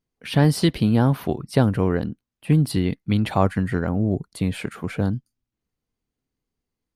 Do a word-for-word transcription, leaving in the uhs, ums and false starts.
山西平阳府绛州人，军籍，明朝政治人物、进士出身。